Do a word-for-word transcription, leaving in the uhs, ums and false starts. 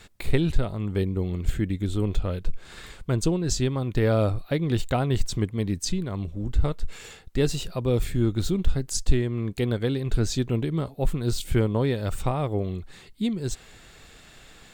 Kälteanwendungen für die Gesundheit. Mein Sohn ist jemand, der eigentlich gar nichts mit Medizin am Hut hat, der sich aber für Gesundheitsthemen generell interessiert und immer offen ist für neue Erfahrungen. Ihm ist